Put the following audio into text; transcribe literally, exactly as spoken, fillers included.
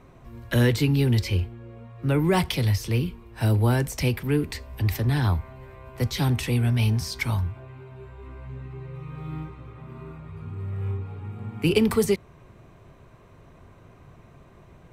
urging unity. Miraculously, her words take root, and for now, the Chantry remains strong. The Inquisition